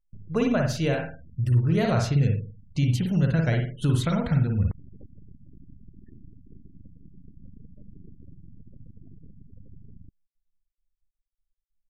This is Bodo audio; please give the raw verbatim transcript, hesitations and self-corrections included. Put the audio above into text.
बै मानसिया दुगैयालासेनो दिन्थिफुंनो थाखाय जौस्राङाव थांदोंमोन।